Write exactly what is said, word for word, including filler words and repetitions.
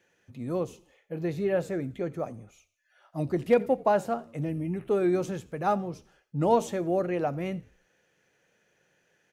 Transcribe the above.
veintidós, es decir, hace veintiocho años. Aunque el tiempo pasa, en el minuto de Dios esperamos, no se borre la mente.